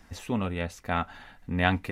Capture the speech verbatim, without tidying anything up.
nessuno riesca neanche